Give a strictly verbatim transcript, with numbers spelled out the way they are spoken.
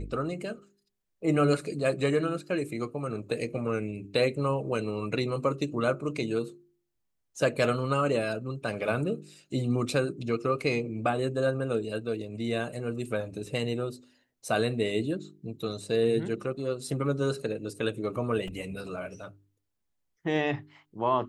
electrónica. Y no los, ya, ya yo no los califico como en un te- como en tecno o en un ritmo en particular porque ellos sacaron una variedad de álbum tan grande y muchas, yo creo que varias de las melodías de hoy en día en los diferentes géneros salen de ellos. Entonces Ujú. yo creo que yo simplemente los, cali- los califico como leyendas, la verdad. Eh, bueno,